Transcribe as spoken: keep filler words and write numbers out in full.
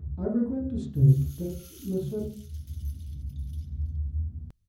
I regret to state that, listen,